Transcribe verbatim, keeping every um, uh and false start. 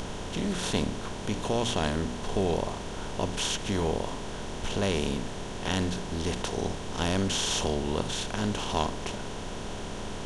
Do you think because I am poor, obscure, plain, and little, I am soulless and heartless?